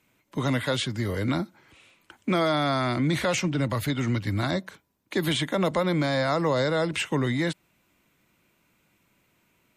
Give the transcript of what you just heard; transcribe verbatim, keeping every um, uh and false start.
που είχαν χάσει δύο ένα, να μην χάσουν την επαφή τους με την ΑΕΚ και φυσικά να πάνε με άλλο αέρα, άλλη ψυχολογία.